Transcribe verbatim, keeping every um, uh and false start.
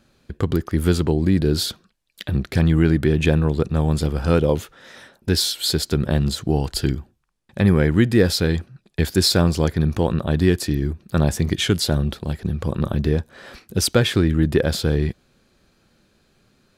publicly visible leaders, and can you really be a general that no one's ever heard of, this system ends war too. Anyway, read the essay. If this sounds like an important idea to you, and I think it should sound like an important idea, especially read the essay